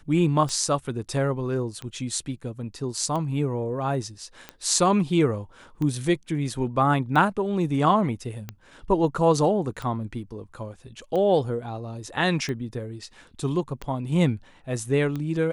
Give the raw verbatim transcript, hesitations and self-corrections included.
We must suffer the terrible ills which you speak of until some hero arises, some hero whose victories will bind not only the army to him, but will cause all the common people of Carthage, all her allies and tributaries, to look upon him as their leader